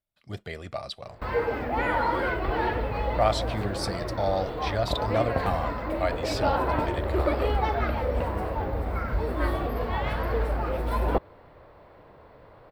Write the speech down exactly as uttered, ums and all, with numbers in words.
with Bailey Boswell. Prosecutors say it's all just another con by the self-admitted con.